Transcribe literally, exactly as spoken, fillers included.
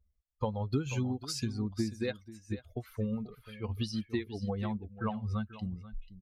Pendant deux Pendant jours, deux ces eaux jours, désertes et profondes furent visitées au moyen de plans inclinés.